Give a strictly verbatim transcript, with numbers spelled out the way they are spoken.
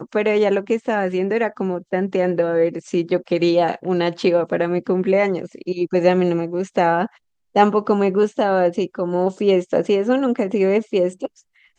pero ella lo que estaba haciendo era como tanteando a ver si yo quería una chiva para mi cumpleaños y pues a mí no me gustaba, tampoco me gustaba así como fiestas y eso, nunca he sido de fiestas,